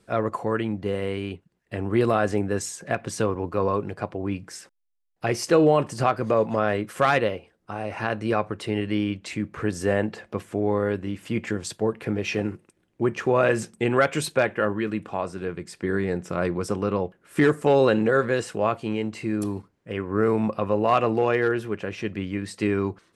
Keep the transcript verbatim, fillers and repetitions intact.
a recording day and realizing this episode will go out in a couple weeks, I still wanted to talk about my Friday. I had the opportunity to present before the Future of Sport Commission, which was, in retrospect, a really positive experience. I was a little fearful and nervous walking into a room of a lot of lawyers, which I should be used to,